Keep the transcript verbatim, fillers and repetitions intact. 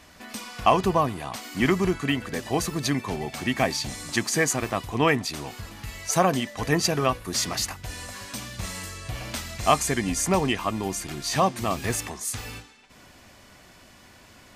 アウトバーンやニュルブルクリンクで高速巡航を繰り返し熟成されたこのエンジンをさらにポテンシャルアップしました。アクセルに素直に反応するシャープなレスポンス。